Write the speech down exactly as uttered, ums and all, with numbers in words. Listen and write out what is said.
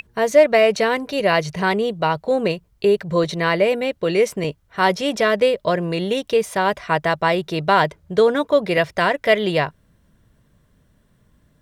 Azerbaijan की राजधानी Baku में एक भोजनालय में पुलिस ने हाजीजादे और मिल्ली के साथ हाथापाई के बाद दोनों को गिरफ्तार कर लिया।